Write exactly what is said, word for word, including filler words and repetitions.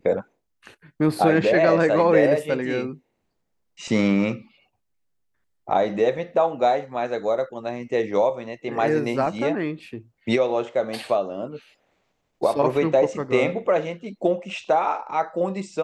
cara. Meu A sonho é ideia chegar é lá essa, a igual ideia é a eles, tá gente. ligado? Sim. A ideia é a gente dar um gás mais agora quando a gente é jovem, né? Tem mais energia, Exatamente. biologicamente falando. Sofre um Aproveitar pouco esse agora. tempo para a gente conquistar a condição